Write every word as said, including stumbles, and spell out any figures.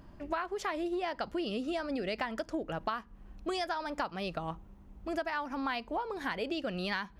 ว่าผู้ชายเหี้ยกับผู้หญิงเหี้ยมันอยู่ด้วยกันก็ถูกแล้วปะมึงจะเอามันกลับมาอีกเหรอมึงจะไปเอาทำไมกูว่ามึงหาได้ดีกว่านี้นะ